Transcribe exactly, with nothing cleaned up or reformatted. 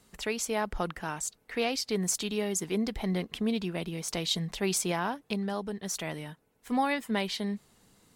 three C R podcast, created in the studios of independent community radio station three C R in Melbourne, Australia. For more information,